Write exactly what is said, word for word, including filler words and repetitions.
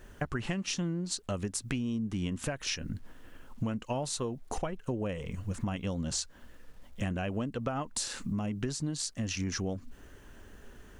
Apprehensions of its being the infection went also quite away with my illness, and I went about my business as usual.